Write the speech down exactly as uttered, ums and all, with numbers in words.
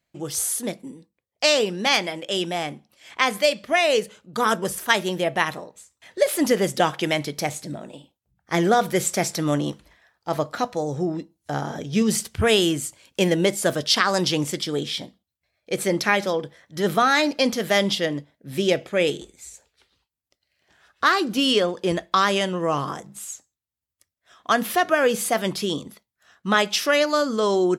were smitten. Amen and amen. As they praised, God was fighting their battles. Listen to this documented testimony. I love this testimony of a couple who uh, used praise in the midst of a challenging situation. It's entitled Divine Intervention via Praise. I deal in iron rods. On February seventeenth, my trailer load